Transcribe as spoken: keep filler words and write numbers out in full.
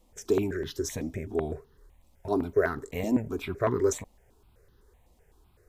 it's dangerous to send people on the ground in, but you're probably listening